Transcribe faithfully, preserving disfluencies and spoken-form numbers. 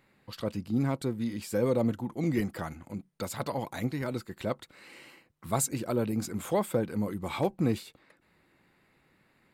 Strategien hatte, wie ich selber damit gut umgehen kann. Und das hat auch eigentlich alles geklappt. Was ich allerdings im Vorfeld immer überhaupt nicht